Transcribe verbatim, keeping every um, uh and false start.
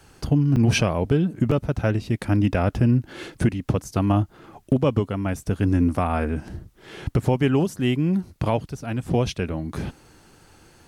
Nuscha Aubel, überparteiliche Kandidatin für die Potsdamer Oberbürgermeisterinnenwahl. Bevor wir loslegen, braucht es eine Vorstellung.